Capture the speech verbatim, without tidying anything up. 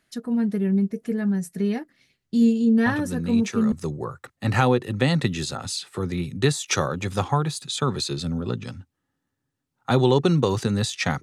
hecho como anteriormente que la maestría y, y nada, o sea, como que... of the work and how it advantages us for the discharge of the hardest services in religion. I will open both in this chapter.